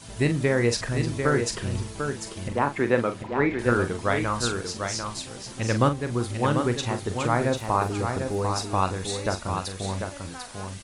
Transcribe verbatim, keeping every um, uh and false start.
Then various kinds then of various birds kinds came, of birds came, and after them a great herd of rhinoceroses. rhinoceroses. And among them was and one which had the dried up body of the boy's father stuck on its horn.